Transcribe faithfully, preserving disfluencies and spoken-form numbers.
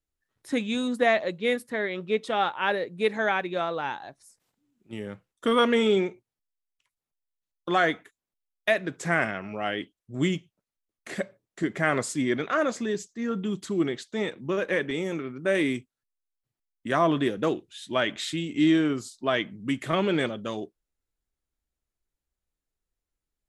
to use that against her and get y'all out of get her out of y'all lives. Yeah, because I mean, like at the time, right? We c- could kind of see it, and honestly, it still do to an extent. But at the end of the day, y'all are the adults. Like she is like becoming an adult.